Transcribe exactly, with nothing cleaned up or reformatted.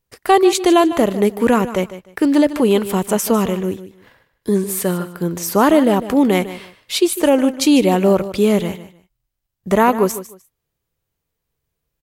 ca niște lanterne curate când le pui în fața soarelui. Însă când soarele apune și strălucirea lor piere, dragoste